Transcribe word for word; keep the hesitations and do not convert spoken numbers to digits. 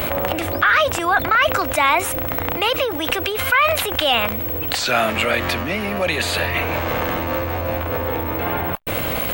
And if I do what Michael does, maybe we could be friends again. Sounds right to me. What do you say?